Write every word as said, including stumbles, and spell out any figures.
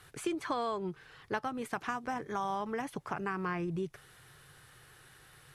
สิ้นเชิงแล้วก็มีสภาพแวดล้อมและสุขอนามัยดี